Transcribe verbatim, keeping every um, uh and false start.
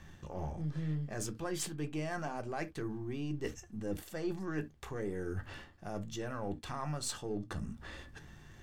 all. Mm-hmm. As a place to begin, I'd like to read the favorite prayer of General Thomas Holcomb,